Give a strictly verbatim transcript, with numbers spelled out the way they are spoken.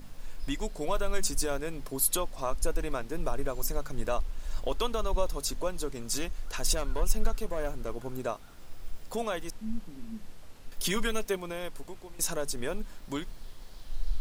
미국 공화당을 지지하는 보수적 과학자들이 만든 말이라고 생각합니다. 어떤 단어가 더 직관적인지 다시 한번 생각해봐야 한다고 봅니다. 콩 아이디 기후변화 때문에 북극곰이 사라지면 물